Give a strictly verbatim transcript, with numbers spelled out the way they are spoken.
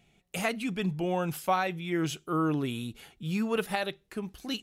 Had you been born five years early, you would have had a complete